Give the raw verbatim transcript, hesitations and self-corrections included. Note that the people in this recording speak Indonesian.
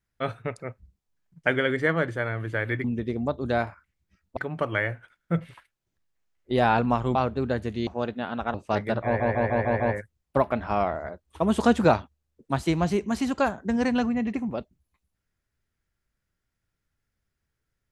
Oh, lagu-lagu siapa di sana bisa Deddy Deddy Kempot udah Kempot lah ya. ya almarhum itu udah jadi favoritnya anak-anak Father Legenda of, ya, of, ya, of, ya, of, ya, of ya. Broken Heart. Kamu suka juga? Masih masih masih suka dengerin lagunya Deddy Kempot?